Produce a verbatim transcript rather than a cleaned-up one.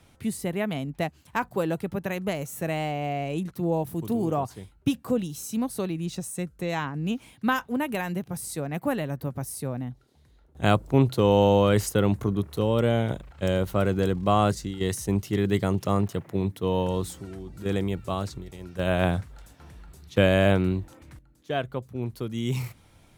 più seriamente a quello che potrebbe essere il tuo futuro, futuro sì. Piccolissimo, soli diciassette anni, ma una grande passione. Qual è la tua passione? È appunto essere un produttore, eh, fare delle basi e sentire dei cantanti appunto su delle mie basi mi rende, cioè cerco appunto di